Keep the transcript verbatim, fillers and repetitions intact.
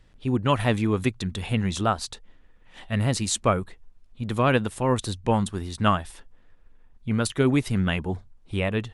He would not have you a victim to Henry's lust. And as he spoke, he divided the forester's bonds with his knife. You must go with him, Mabel, he added,